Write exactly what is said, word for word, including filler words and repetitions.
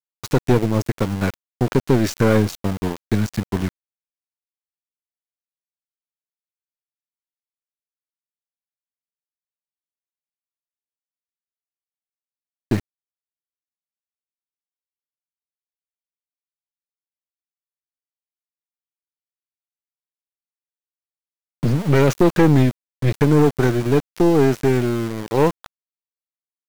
gusta a ti además de caminar? ¿Con qué te distraes cuando tienes tiempo libre? Sí. Verás, creo que mi, mi género predilecto es el rock,